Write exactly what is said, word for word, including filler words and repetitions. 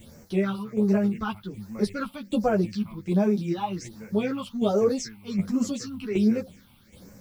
Crea un gran impacto. Es perfecto para el equipo, tiene habilidades, mueve a los jugadores e incluso es increíble